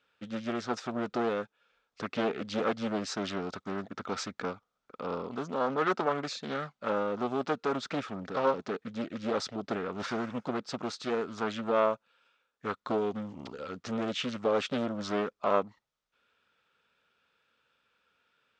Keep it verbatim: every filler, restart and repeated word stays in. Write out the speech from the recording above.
Jediný snad film, kde to je, tak je Jdi a dívej se, že jo, taková ta klasika. Uh, Neznám, jak je to v angličtině? Uh, no, to, to je ruský film, to, uh, to je Jdi, Jdi a smutry. A vlastně ten co prostě zažívá jako ty největší váleční hrůzy a